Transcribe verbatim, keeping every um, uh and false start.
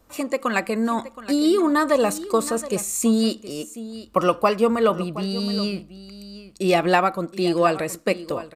gente con la que no. Y una de las cosas que sí, por lo cual yo me lo viví y hablaba contigo al respecto,